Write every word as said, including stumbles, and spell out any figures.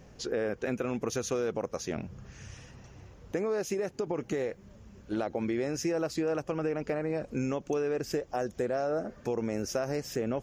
eh, entra en un proceso de deportación. Tengo que decir esto porque la convivencia de la ciudad de Las Palmas de Gran Canaria no puede verse alterada por mensajes xenófobos